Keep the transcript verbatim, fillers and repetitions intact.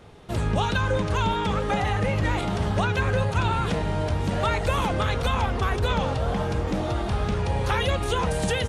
My God, my God, my God. Can you talk